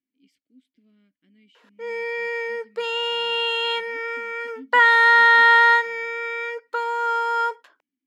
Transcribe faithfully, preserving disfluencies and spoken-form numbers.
искусство, оно еще может быть...